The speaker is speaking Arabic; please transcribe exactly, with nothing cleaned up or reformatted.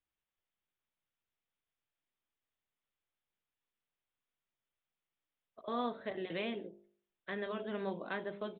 اه خلي بالك، انا برضو لما ببقى قاعده فاضيه